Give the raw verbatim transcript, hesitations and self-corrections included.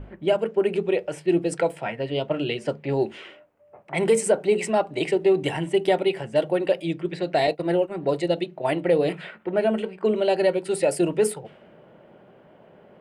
यहाँ पर पूरे के पूरे अस्सी रुपये का फ़ायदा जो यहाँ पर ले सकते हो। एंड गाइस इस एप्लीकेशन में आप देख सकते हो ध्यान से कि यहाँ पर एक हज़ार कॉइन का एक रुपीस होता है। तो मेरे वॉलेट में बहुत ज़्यादा अभी कॉइन पड़े हुए हैं, तो मेरा मतलब कि कुल मिलाकर यहाँ पर एक सौ छियासी रुपये